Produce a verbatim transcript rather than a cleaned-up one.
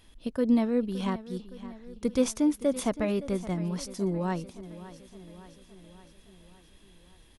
He could never be happy. The distance that separated them was too wide.